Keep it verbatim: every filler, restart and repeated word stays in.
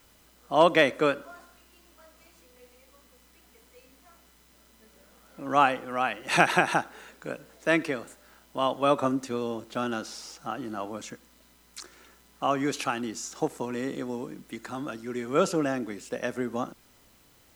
Okay, good. Right, right. Good. Thank you. Well, welcome to join us uh, in our worship. I'll use Chinese. Hopefully, it will become a universal language that everyone